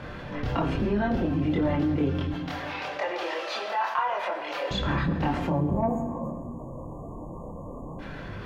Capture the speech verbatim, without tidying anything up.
Auf ihrem individuellen Weg. Damit ihre Kinder alle Familiensprachen erfolgen.